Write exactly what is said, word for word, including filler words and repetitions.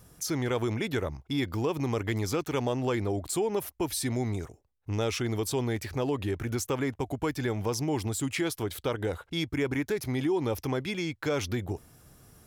мировым лидером и главным организатором онлайн-аукционов по всему миру. Наша инновационная технология предоставляет покупателям возможность участвовать в торгах и приобретать миллионы автомобилей каждый год.